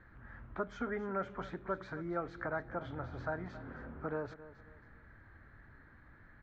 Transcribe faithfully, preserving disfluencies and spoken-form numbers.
Tot sovint no és possible accedir als caràcters necessaris per a escriure